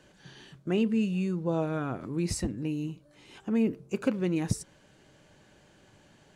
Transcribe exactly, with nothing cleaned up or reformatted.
Maybe you were recently, I mean, it could have been yes.